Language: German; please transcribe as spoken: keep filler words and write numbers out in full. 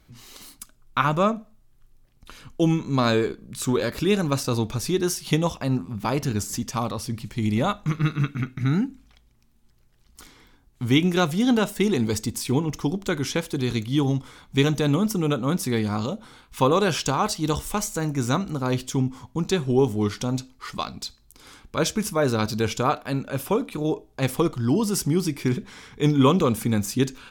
Aber um mal zu erklären, was da so passiert ist, hier noch ein weiteres Zitat aus Wikipedia. Wegen gravierender Fehlinvestitionen und korrupter Geschäfte der Regierung während der neunzehnhundertneunziger Jahre verlor der Staat jedoch fast seinen gesamten Reichtum und der hohe Wohlstand schwand. Beispielsweise hatte der Staat ein erfolgro- erfolgloses Musical in London finanziert,